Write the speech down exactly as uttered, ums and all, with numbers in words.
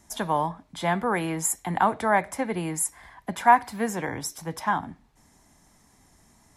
Festival, jamborees, and outdoor activities attract visitors to the town.